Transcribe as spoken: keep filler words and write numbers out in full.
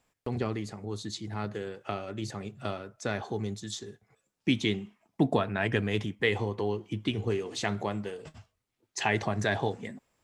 宗教立场或是其他的呃立场呃在后面支持，毕竟不管哪一个媒体背后都一定会有相关的财团在后面。